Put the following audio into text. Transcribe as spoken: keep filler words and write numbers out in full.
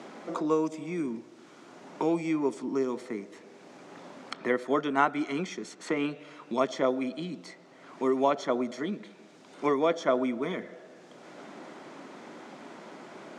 clothe you, O you of little faith. Therefore do not be anxious, saying, what shall we eat? Or what shall we drink? Or what shall we wear?